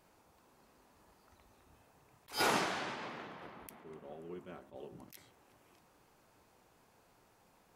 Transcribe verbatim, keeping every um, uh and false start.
Do it all the way back all at once.